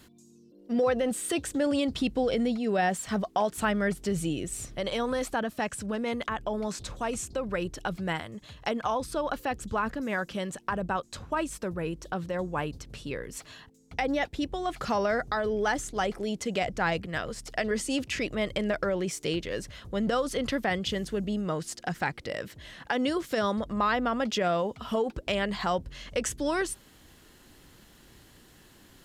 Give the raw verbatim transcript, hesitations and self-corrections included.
More than six million people in the U S have Alzheimer's disease, an illness that affects women at almost twice the rate of men, and also affects Black Americans at about twice the rate of their white peers. And yet people of color are less likely to get diagnosed and receive treatment in the early stages, when those interventions would be most effective. A new film, My Mama Jo, Hope and Help, explores